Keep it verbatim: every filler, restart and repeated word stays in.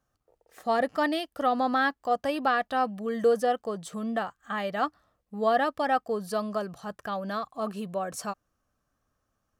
फर्कने क्रममा कतैबाट बुलडोजरको झुन्ड आएर वरपरको जङ्गल भत्काउन अघि बढ्छ।